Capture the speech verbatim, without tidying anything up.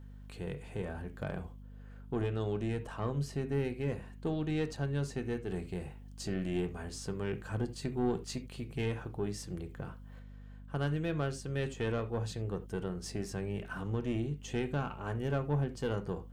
어떻게 해야 할까요? 우리는 우리의 다음 세대에게 또 우리의 자녀 세대들에게 진리의 말씀을 가르치고 지키게 하고 있습니까? 하나님의 말씀에 죄라고 하신 것들은 세상이 아무리 죄가 아니라고 할지라도